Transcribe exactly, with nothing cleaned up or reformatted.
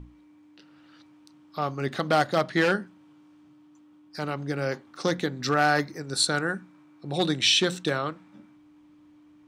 I'm going to come back up here, and I'm going to click and drag in the center. I'm holding shift down.